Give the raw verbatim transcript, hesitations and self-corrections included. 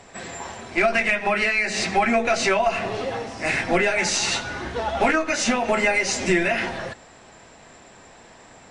岩手県盛上市盛岡市を盛上市盛岡市を盛り上げ市っていうね